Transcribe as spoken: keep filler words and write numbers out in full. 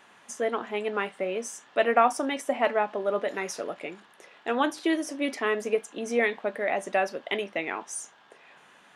so they don't hang in my face, but it also makes the head wrap a little bit nicer looking. And once you do this a few times, it gets easier and quicker, as it does with anything else.